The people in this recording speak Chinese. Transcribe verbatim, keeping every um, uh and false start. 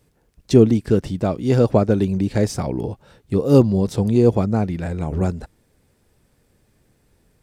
就立刻提到耶和华的灵离开扫罗，有恶魔从耶和华那里来扰乱他。